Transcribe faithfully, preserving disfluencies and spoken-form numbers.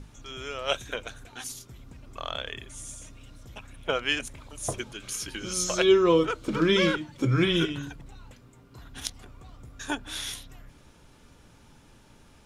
Nice. Have you considered suicide? Zero, three, three.